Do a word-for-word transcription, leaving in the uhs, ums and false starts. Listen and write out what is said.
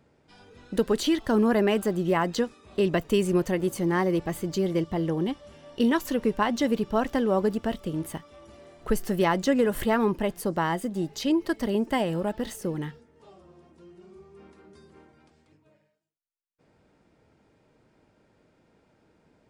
Dopo circa un'ora e mezza di viaggio e il battesimo tradizionale dei passeggeri del pallone, il nostro equipaggio vi riporta al luogo di partenza. Questo viaggio glielo offriamo a un prezzo base di centotrenta euro a persona.